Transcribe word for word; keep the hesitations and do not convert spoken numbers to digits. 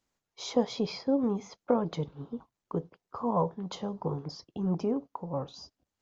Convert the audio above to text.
Yoshizumi's progeny would become shoguns in due course.